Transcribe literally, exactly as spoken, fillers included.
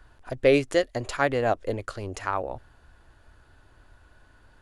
I bathed it and tied it up in a clean towel.